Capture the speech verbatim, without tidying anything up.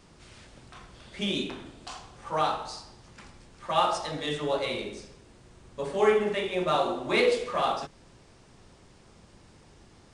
P, props. Props and visual aids. Before even thinking about which props,